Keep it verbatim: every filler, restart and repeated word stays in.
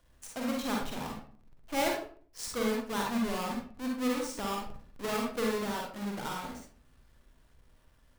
of the Chow-Chow. Head, skull flat and broad, with little stop, well filled out under the eyes.